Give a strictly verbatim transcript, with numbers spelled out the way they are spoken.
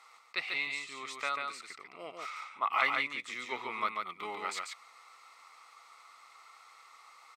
で編集をしたんですけども、まあ、あいにくじゅうごふんまでの動画しか